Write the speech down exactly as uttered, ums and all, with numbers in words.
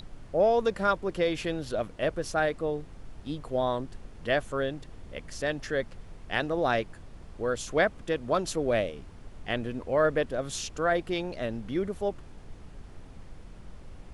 All the complications of epicycle, equant, deferent, eccentric, and the like were swept at once away, and an orbit of striking and beautiful